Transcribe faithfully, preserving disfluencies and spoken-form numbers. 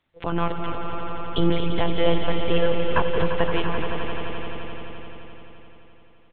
Honor y militante del partido Apóstate.